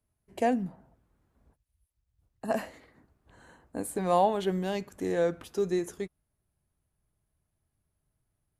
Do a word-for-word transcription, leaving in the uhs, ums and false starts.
Calme. Ah, c'est marrant, moi j'aime bien écouter euh, plutôt des trucs.